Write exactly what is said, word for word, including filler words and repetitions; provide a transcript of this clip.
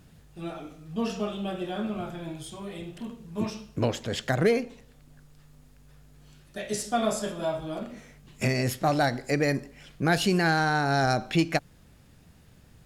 Bost balin badira, nola garen duzu, entut bost... Bost eskarri. Eta espala zer da arduan? Espalak, eben, masina pika